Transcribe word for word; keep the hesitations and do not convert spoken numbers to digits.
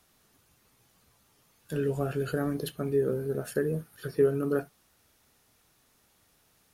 El lugar, ligeramente expandido desde la feria, recibe el nombre actual de Plaza Mayor.